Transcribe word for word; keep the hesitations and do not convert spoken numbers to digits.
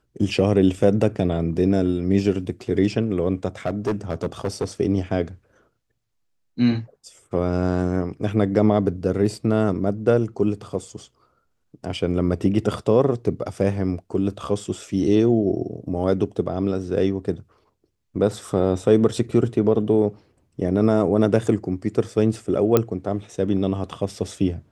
الشهر اللي فات ده كان عندنا الميجر ديكلاريشن، لو انت تحدد هتتخصص في انهي حاجة. امم. فاحنا الجامعة بتدرسنا مادة لكل تخصص، عشان لما تيجي تختار تبقى فاهم كل تخصص فيه ايه ومواده بتبقى عاملة ازاي وكده. بس فسايبر سيكيورتي برضو، يعني انا وانا داخل كمبيوتر ساينس في الاول كنت عامل حسابي ان انا هتخصص فيها.